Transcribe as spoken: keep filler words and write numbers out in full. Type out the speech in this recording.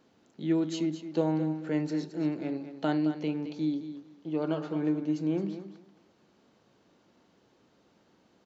Yeo Chee Tong, Francis Ng, and Tan Teng Kee. You are not familiar with these names?